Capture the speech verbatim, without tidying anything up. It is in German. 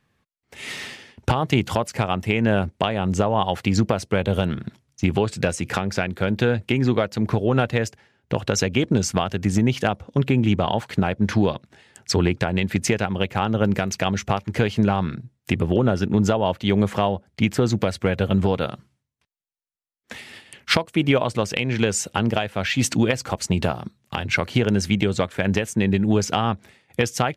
Party trotz Quarantäne, Bayern sauer auf die Superspreaderin. Sie wusste, dass sie krank sein könnte, ging sogar zum Corona-Test, doch das Ergebnis wartete sie nicht ab und ging lieber auf Kneipentour. So legte eine infizierte Amerikanerin ganz Garmisch-Partenkirchen lahm. Die Bewohner sind nun sauer auf die junge Frau, die zur Superspreaderin wurde. Schockvideo aus Los Angeles, Angreifer schießt U S-Cops nieder. Ein schockierendes Video sorgt für Entsetzen in den U S A. Es zeigt